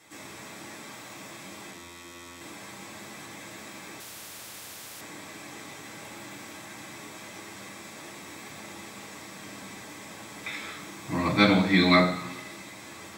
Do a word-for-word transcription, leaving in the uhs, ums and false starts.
Alright, that'll heal up